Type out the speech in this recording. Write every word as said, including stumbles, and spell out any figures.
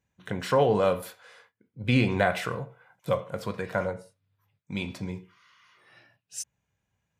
control of being natural. So that's what they kind of mean to me.